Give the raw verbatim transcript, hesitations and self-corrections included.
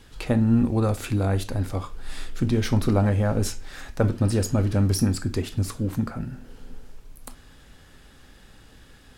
kennen oder vielleicht einfach für die er schon zu lange her ist, damit man sich erstmal wieder ein bisschen ins Gedächtnis rufen kann.